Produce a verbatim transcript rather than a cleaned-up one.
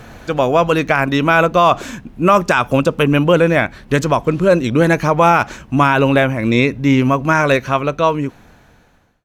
จะบอกว่าบริการดีมากแล้วก็นอกจากผมจะเป็นเมมเบอร์แล้วเนี่ยเดี๋ยวจะบอกเพื่อนๆอีกด้วยนะครับว่ามาโรงแรมแห่งนี้ดีมากๆเลยครับแล้วก็มี